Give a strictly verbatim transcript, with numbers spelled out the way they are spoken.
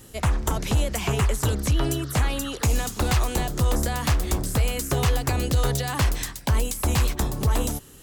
Up here the haters look teeny tiny. Pin up girl on that poster. Say it so like I'm Doja. Icy, white.